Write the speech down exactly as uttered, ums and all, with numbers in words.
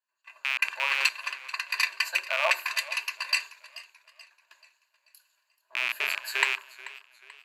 Take that off. And we fit it to